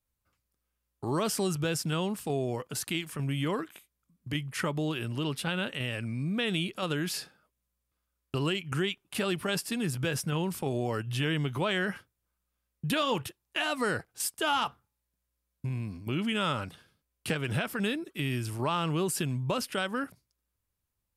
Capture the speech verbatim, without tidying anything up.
Russell is best known for Escape from New York, Big Trouble in Little China, and many others. The late, great Kelly Preston is best known for Jerry Maguire. Don't ever stop! Hmm, moving on. Kevin Heffernan is Ron Wilson bus driver.